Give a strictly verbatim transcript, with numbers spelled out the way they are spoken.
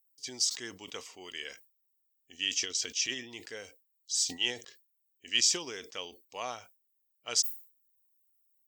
рождественская бутафория. Вечер сочельника, снег, веселая толпа,